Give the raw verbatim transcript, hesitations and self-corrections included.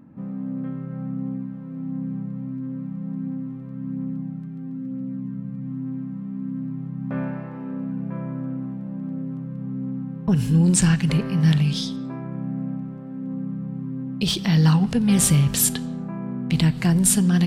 Und nun sage dir innerlich: Ich erlaube mir selbst, wieder ganz in meine